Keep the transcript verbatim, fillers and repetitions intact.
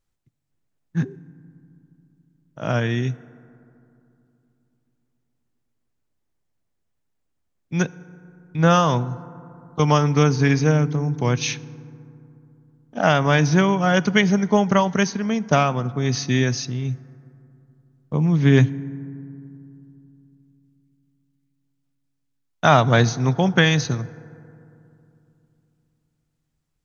Aí. n- não, tomando duas vezes é, eu tomo um pote. Ah, mas eu, ah, eu tô pensando em comprar um pra experimentar, mano, conhecer assim. Vamos ver. Ah, mas não compensa.